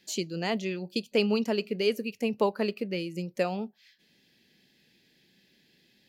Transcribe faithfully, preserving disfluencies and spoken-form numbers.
sentido, né? De o que, que tem muita liquidez e o que, que tem pouca liquidez. Então,